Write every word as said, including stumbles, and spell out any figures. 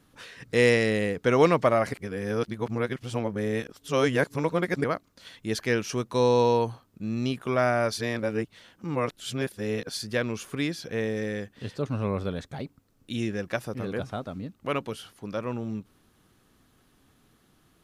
Eh, pero bueno, para la gente que digo como que persona ve soy ya no con el que te va, y es que el sueco Nicolas Mortsnece Janus Fries eh, estos no son los del Skype y del Caza también. Del Caza también. Bueno, pues fundaron un